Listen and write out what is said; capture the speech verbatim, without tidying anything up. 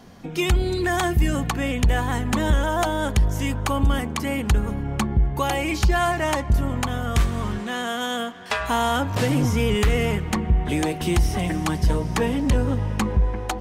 Tunavyopendana si kwa matendo, kwa ishara tunaona. Penzi letu liwe kisema cha upendo,